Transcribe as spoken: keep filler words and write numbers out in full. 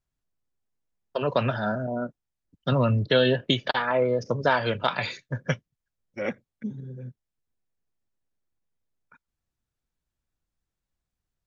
Xong nó còn hả, nó còn chơi Free Fire sống ra huyền thoại.